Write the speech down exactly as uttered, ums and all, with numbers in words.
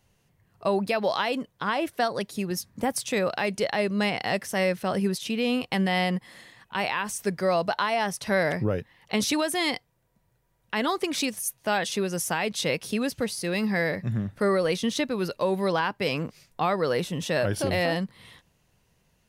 Oh yeah, well I I felt like he was. That's true. I did. I my ex. I felt he was cheating, and then I asked the girl, but I asked her, right? And she wasn't. I don't think she thought she was a side chick. He was pursuing her mm-hmm. for a relationship. It was overlapping our relationship, and